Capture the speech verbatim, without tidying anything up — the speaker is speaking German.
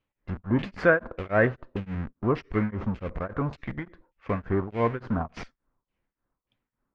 Die Blütezeit reicht im ursprünglichen Verbreitungsgebiet von Februar bis März.